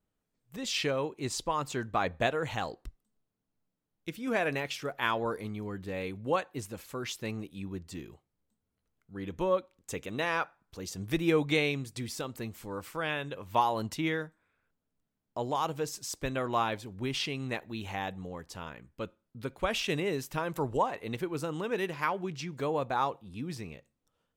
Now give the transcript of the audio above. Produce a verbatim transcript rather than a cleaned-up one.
This show is sponsored by BetterHelp. If you had an extra hour in your day, what is the first thing that you would do? Read a book, take a nap, play some video games, do something for a friend, volunteer. A lot of us spend our lives wishing that we had more time. But the question is, time for what? And if it was unlimited, how would you go about using it?